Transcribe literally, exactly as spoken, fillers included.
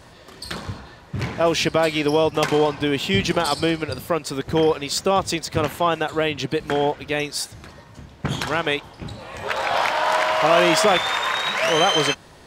El Shorbagy, the world number one, do a huge amount of movement at the front of the court, and he's starting to kind of find that range a bit more against Ramy. Oh, he's like, oh, that was a